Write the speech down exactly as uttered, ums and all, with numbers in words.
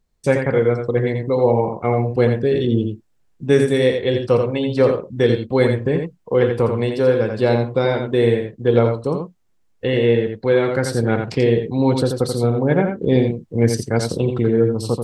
de carreras, por ejemplo, a un puente y desde el tornillo del puente o el tornillo de la llanta de, del auto eh, puede ocasionar que muchas personas mueran, en, en este caso, incluidos nosotros.